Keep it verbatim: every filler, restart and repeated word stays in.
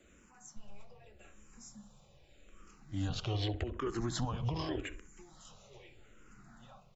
Я сказал, показывай свою грудь.